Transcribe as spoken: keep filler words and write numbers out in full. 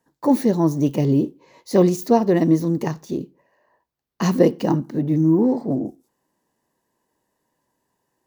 conférence décalée sur l'histoire de la maison de quartier, avec un peu d'humour ou